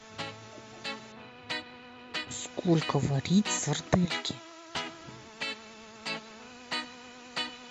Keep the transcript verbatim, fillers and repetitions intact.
сколько варить сардельки?